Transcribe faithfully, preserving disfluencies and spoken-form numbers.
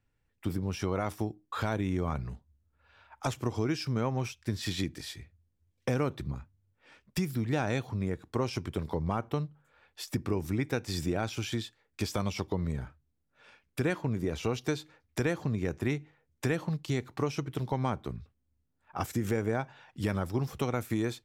του δημοσιογράφου Χάρη Ιωάννου. Ας προχωρήσουμε όμως την συζήτηση. Ερώτημα. Τι δουλειά έχουν οι εκπρόσωποι των κομμάτων στην προβλήτα της διάσωσης και στα νοσοκομεία? Τρέχουν οι διασώστες, τρέχουν οι γιατροί, τρέχουν και οι εκπρόσωποι των κομμάτων. Αυτοί βέβαια για να βγουν φωτογραφίες